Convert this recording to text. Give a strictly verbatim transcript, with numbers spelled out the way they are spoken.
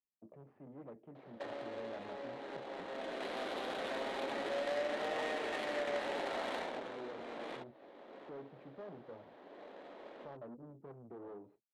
conseiller laquelle tu me conseillerais là maintenant? Tu sais à qui tu parles ou pas? Je parle à Linton Burrows.